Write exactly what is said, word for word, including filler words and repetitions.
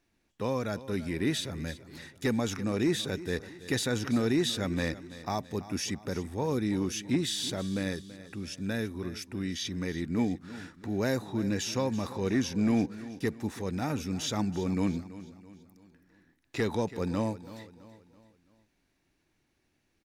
Τώρα το γυρίσαμε και μας γνωρίσατε και σας γνωρίσαμε, από τους υπερβόρειους ίσαμε τους νέγρους του Ισημερινού, που έχουνε σώμα χωρίς νου και που φωνάζουν σαν πονούν. Κι εγώ πονώ